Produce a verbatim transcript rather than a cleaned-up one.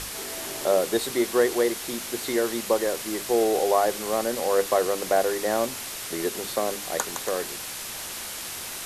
Uh, this would be a great way to keep the C R V bug out vehicle alive and running, or if I run the battery down, leave it in the sun, I can charge it.